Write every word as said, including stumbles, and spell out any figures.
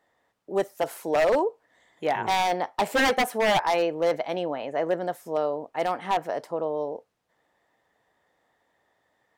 with the flow. Yeah. And I feel like that's where I live anyways. I live in the flow. I don't have a total